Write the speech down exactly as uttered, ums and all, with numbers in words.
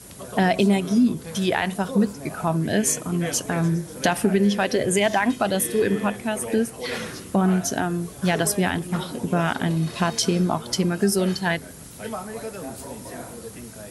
äh, Energie, die einfach mitgekommen ist. Und ähm, dafür bin ich heute sehr dankbar, dass du im Podcast bist und ähm, ja, dass wir einfach über ein paar Themen, auch Thema Gesundheit,